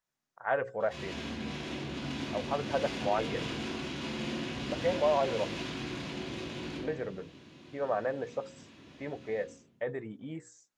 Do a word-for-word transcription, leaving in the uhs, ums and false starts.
عارف هو رايح فين، أو حاطط هدف معين، مكان معين عايز يروح measurable، فيما معناه إن الشخص في مقياس قادر يقيس